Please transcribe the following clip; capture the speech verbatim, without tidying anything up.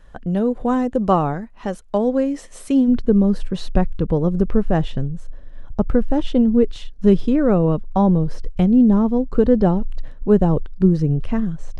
know why the bar has always seemed the most respectable of the professions, a profession which the hero of almost any novel could adopt without losing caste.